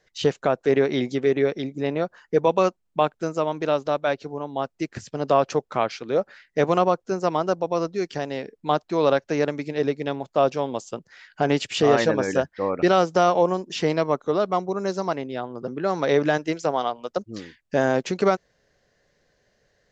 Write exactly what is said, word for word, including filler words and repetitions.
şefkat veriyor, ilgi veriyor, ilgileniyor. E baba baktığın zaman biraz daha belki bunun maddi kısmını daha çok karşılıyor. E buna baktığın zaman da baba da diyor ki hani maddi olarak da yarın bir gün ele güne muhtaç olmasın. Hani hiçbir şey Aynen öyle. yaşamasın. Doğru. Biraz daha onun şeyine bakıyorlar. Ben bunu ne zaman en iyi anladım biliyor musun? Evlendiğim zaman anladım. Hmm. E, çünkü ben